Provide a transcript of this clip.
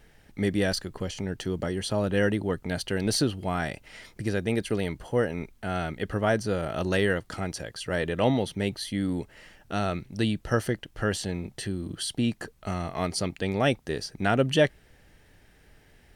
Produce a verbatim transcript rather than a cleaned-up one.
maybe ask a question or two about your solidarity work, Nestor. And this is why, because I think it's really important. Um, it provides a, a layer of context, right? It almost makes you um, the perfect person to speak uh, on something like this, not object.